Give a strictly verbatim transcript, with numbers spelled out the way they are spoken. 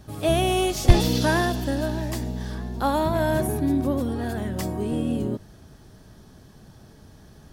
Ancient Father, awesome ruler.